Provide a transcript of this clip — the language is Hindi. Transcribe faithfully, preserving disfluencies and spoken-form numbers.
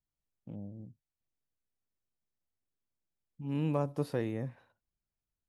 हम्म हम्म, बात तो सही है।